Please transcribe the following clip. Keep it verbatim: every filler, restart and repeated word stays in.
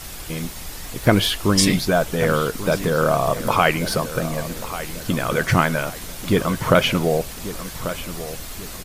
it kind of screams that they're that they're uh, hiding something, and you know they're trying to get impressionable, get impressionable.